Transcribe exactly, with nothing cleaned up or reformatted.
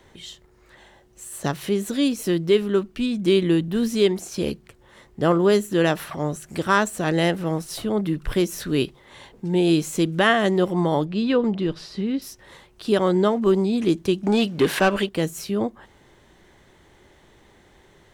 Sa faiserie se développit dès le douzième siècle dans l'ouest de la France grâce à l'invention du pressouet. Mais c'est ben un Normand, Guillaume d'Ursus, qui en embonit les techniques de fabrication